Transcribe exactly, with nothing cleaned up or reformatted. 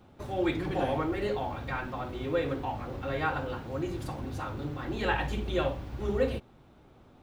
โควิดเขาบอกว่ามันไม่ได้ออกอาการตอนนี้เว้ยมันออกระยะหลังๆวันที่สิบสอง สิบสามต้นไปนี่อะไรอาทิตย์เดียวมึงรู้ได้ไง